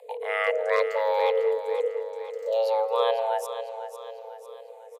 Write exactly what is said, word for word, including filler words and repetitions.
At one time, user one was